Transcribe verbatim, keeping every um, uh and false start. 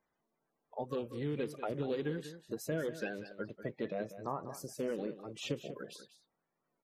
Although viewed as idolaters, the Saracens are depicted as not necessarily unchivalrous.